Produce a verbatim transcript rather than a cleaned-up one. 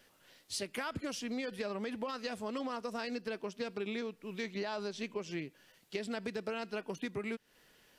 Σε κάποιο σημείο της διαδρομής μπορεί να διαφωνούμε αν αυτό θα είναι τριαντάφυλλο Απριλίου του δύο χιλιάδες είκοσι και εσείς να πείτε πρέπει να είναι τριαντάφυλλο Απριλίου